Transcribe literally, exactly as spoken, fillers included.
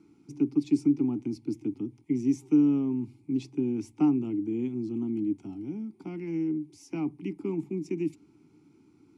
Peste tot și suntem atenți peste tot. Există niște standarde în zona militară care se aplică în funcție de